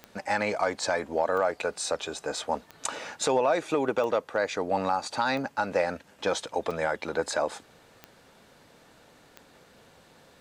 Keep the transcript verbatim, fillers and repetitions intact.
any outside water outlets such as this one. So allow flow to build up pressure one last time and then just open the outlet itself.